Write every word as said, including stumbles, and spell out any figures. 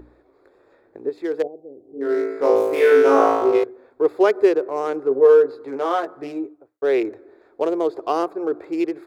And this year's Advent series called Fear Not, we reflected on the words, do not be afraid. One of the most often repeated